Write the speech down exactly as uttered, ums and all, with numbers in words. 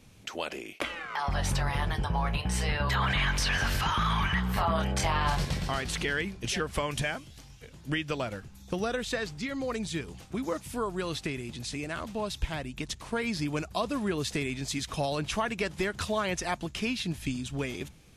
twenty. Elvis Duran in the Morning Zoo. Don't answer the phone. Phone tab. All right, Scary, it's your phone tab. Read the letter. The letter says, Dear Morning Zoo, we work for a real estate agency, and our boss, Patty, gets crazy when other real estate agencies call and try to get their clients' application fees waived